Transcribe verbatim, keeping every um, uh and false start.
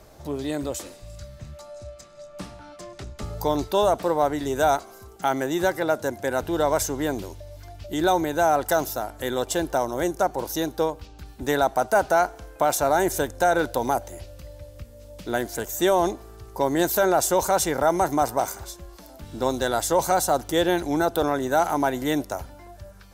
pudriéndose. Con toda probabilidad, a medida que la temperatura va subiendo y la humedad alcanza el ochenta o noventa por ciento, de la patata pasará a infectar el tomate. La infección comienza en las hojas y ramas más bajas, donde las hojas adquieren una tonalidad amarillenta,